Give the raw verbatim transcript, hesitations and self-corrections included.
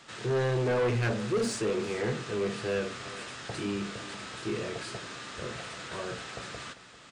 And then now we have this thing here, and we have d dx of r